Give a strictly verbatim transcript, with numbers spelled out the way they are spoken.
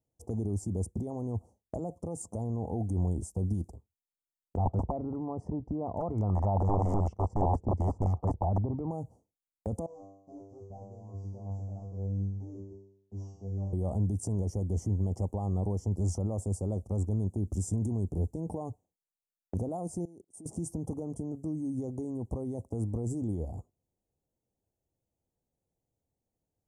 vyriausybės priemonių elektros kainų augimui stabdyti. Naftos perdirbimo srityje Orlen žada ilgaikiškai svarstyti naftos perdirbimą, be to jo ambicingą šio dešimtmečio planą ruošiantis žaliosios elektros gamintojų prisijungimui prie tinklo. Galiausiai suskystintų gamtinių dujų jėgainių projektas Brazilijoje.